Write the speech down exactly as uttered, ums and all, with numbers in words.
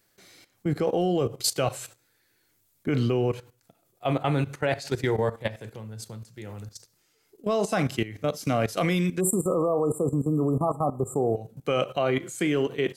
We've got all the stuff. Good Lord. I'm I'm impressed with your work ethic on this one, to be honest. Well, thank you. That's nice. I mean, this is a railway station jingle we have had before, but I feel it's